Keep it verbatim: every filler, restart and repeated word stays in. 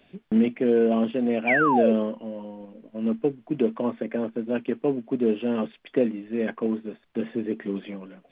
mais qu'en général, euh, on n'a pas beaucoup de conséquences. C'est-à-dire qu'il n'y a pas beaucoup de gens hospitalisés à cause de, de ces éclosions-là.